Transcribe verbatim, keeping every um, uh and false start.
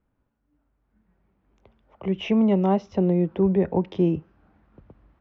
включи мне настя на ютубе окей